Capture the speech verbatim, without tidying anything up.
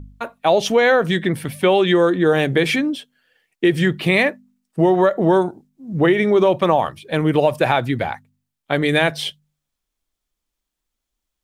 elsewhere, if you can fulfill your, your ambitions. If you can't, we're, we're waiting with open arms, and we'd love to have you back. I mean, that's